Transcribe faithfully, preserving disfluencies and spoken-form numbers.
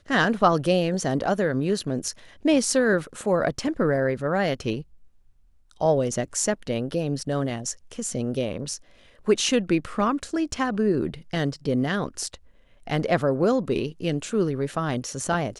And while games and other amusements may serve for a temporary variety, always excepting games known as kissing games, which should be promptly tabooed and denounced, and ever will be in truly refined society.